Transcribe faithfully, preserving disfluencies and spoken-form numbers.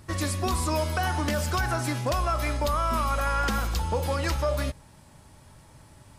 Te expulso ou pego minhas coisas e vou logo embora. Ou ponho fogo em